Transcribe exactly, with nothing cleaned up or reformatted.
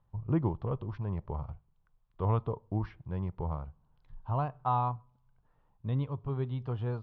ligu. Tohle to už není pohár. Tohle to už není pohár. Hele, a není odpovědí to, že